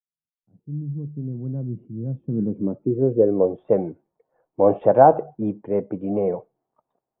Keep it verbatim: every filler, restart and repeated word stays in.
Asimismo tiene buena visibilidad sobre los macizos del Montseny, Montserrat y Prepirineo.